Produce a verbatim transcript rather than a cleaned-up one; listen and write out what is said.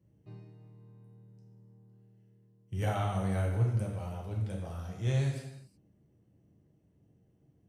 Ja, ja, wunderbar, wunderbar. Yes.